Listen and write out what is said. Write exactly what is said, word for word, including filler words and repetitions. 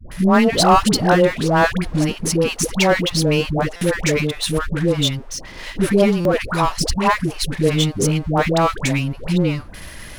Miners often uttered loud complaints against the charges made by the fur traders for provisions, forgetting what it cost to pack these provisions in by dog train and canoe.